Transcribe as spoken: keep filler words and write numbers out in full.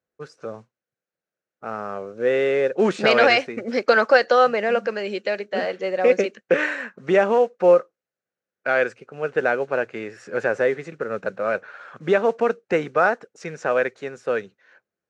Justo. A ver. Uy, a Menos ver, es, sí. me conozco de todo, menos lo que me dijiste ahorita del de dragoncito. Viajo por. A ver, es que como te la hago para que, s- o sea, sea difícil, pero no tanto. A ver, viajo por Teyvat sin saber quién soy.